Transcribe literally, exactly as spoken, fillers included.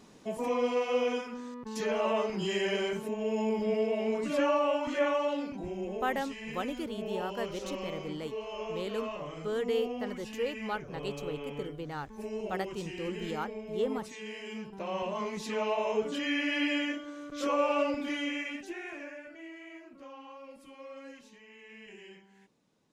分，将也父母教养过。படம் வணிக ரீதியாக வெற்றி பெறவில்லை, மேலும் பெர்டே தனது ட்ரேட்மார்க் நகைச்சுவைக்கு திரும்பினார். படத்தின் தோல்வியால் ஏமாற்ற